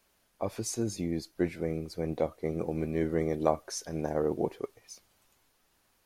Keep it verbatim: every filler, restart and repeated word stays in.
Officers use bridge wings when docking or maneuvering in locks and narrow waterways.